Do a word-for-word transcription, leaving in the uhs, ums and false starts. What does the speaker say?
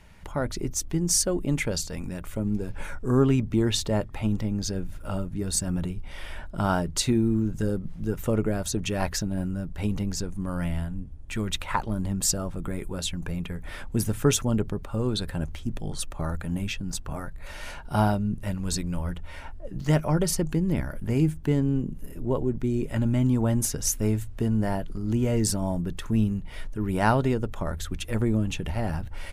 parks, it's been so interesting that from the early Bierstadt paintings of, of Yosemite uh, to the the photographs of Jackson and the paintings of Moran, George Catlin himself, a great Western painter, was the first one to propose a kind of people's park, a nation's park, um, and was ignored. That artists have been there. They've been what would be an amanuensis. They've been that liaison between the reality of the parks, which everyone should have,